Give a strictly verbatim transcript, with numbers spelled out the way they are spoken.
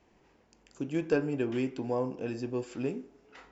Could YOU Tell Me The Way to Mount Elizabeth LINK